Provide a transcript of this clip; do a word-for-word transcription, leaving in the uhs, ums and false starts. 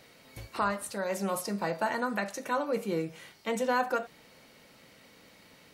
Hi, it's Therese from Austin Paper and I'm back to colour with you. And today I've got